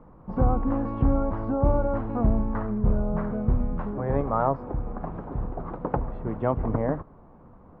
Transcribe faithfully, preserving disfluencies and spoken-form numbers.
What do you think, Miles? Should we jump from here?